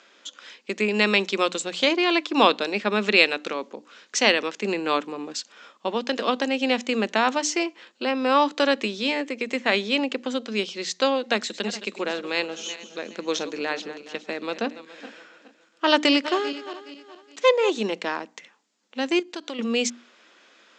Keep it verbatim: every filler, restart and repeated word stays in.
Γιατί ναι, μεν κοιμόταν στο χέρι, αλλά κοιμόταν. Είχαμε βρει έναν τρόπο. Ξέραμε, αυτή είναι η νόρμα μας. Οπότε, όταν έγινε αυτή η μετάβαση, λέμε, όχι, τώρα τι γίνεται και τι θα γίνει και πώς θα το διαχειριστώ. Εντάξει, όταν είσαι και κουρασμένος, δεν μπορείς να αντιλάζεις με τέτοια θέματα. Αλλά τελικά δεν έγινε κάτι. Δηλαδή, το τολμήσαμε.